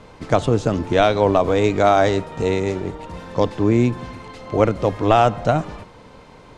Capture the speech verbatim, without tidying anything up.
El caso de Santiago, La Vega, este, Cotuí, Puerto Plata,